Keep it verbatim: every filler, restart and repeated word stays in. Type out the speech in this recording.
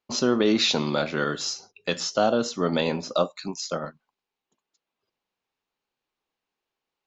Conservation measures, its status remains of concern.